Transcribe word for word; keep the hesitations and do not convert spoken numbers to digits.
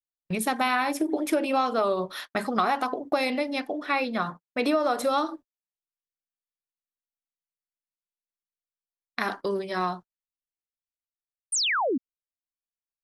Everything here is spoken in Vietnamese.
Cái Sapa ấy chứ cũng chưa đi bao giờ. Mày không nói là tao cũng quên đấy, nghe cũng hay nhở. Mày đi bao giờ chưa? À ừ nhờ.